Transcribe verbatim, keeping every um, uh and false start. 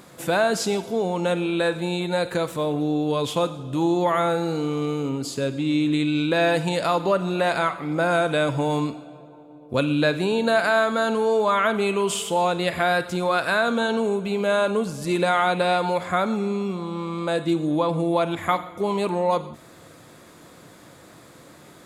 فاسقون الذين كفروا وصدوا عن سبيل الله أضل أعمالهم والذين آمنوا وعملوا الصالحات وآمنوا بما نزل على محمد وهو الحق من رب